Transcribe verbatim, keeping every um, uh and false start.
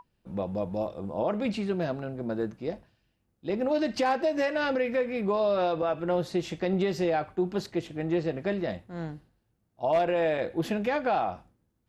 और भी चीज़ों में हमने उनकी मदद किया। लेकिन वो तो चाहते थे ना अमेरिका की गो अपना उससे शिकंजे से, ऑक्टोपस के शिकंजे से निकल जाएं। और उसने क्या कहा,